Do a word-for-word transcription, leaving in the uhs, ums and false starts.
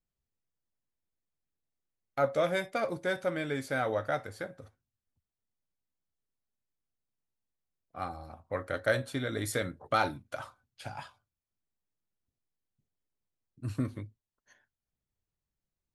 A todas estas, ustedes también le dicen aguacate, ¿cierto? Ah, porque acá en Chile le dicen palta. Cha.